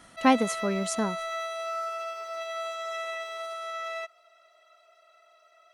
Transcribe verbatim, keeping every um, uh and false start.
Try this for yourself.